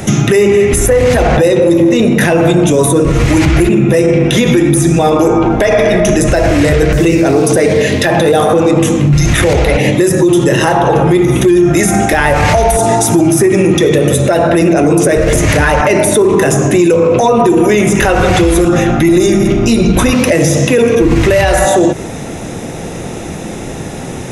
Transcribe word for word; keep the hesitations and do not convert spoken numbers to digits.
The center back, we think Calvin Johnson will bring back Gibbon Msimambo back into the starting eleven, playing alongside Tata Yakone Ditroke. Let's go to the heart of midfield. This guy, Ox Sibongiseni Mutshetsha, to start playing alongside this guy, Edson Castillo. On the wings, Calvin Johnson believe in quick and skillful players. So